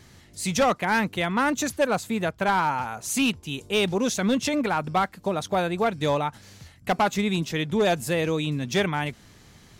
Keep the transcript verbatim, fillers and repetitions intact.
Si gioca anche a Manchester la sfida tra City e Borussia Mönchengladbach, con la squadra di Guardiola capace di vincere due a zero in Germania.